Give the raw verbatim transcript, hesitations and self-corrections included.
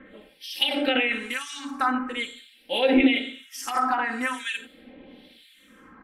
সরকারের নিয়মতান্ত্রিক অধীনে সরকারের নিয়মের